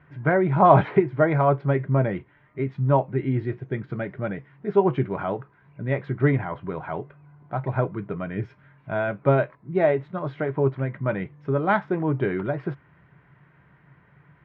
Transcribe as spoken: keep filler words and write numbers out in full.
It's very hard. It's very hard to make money. It's not the easiest of things to make money. This orchard will help, and the extra greenhouse will help. That'll help with the monies. Uh, but yeah, it's not as straightforward to make money. So the last thing we'll do, let's just